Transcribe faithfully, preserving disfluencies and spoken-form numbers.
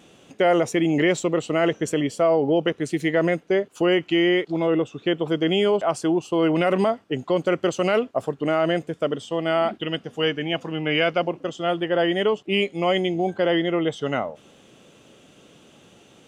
Al hacer ingreso personal especializado, G O P E específicamente, fue que uno de los sujetos detenidos hace uso de un arma en contra del personal. Afortunadamente esta persona actualmente fue detenida de forma inmediata por personal de Carabineros y no hay ningún carabinero lesionado.